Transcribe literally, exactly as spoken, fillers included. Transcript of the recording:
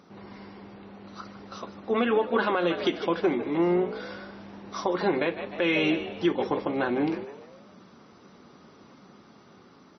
กูไม่รู้ว่ากูทำอะไรผิดเขาถึงเขาถึงได้ไปอยู่กับคนคนนั้น